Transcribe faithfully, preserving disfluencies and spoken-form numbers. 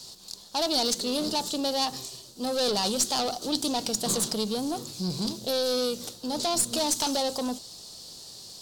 Ahora bien, al escribir la primera novela y esta última que estás escribiendo, uh-huh. eh, ¿notas que has cambiado como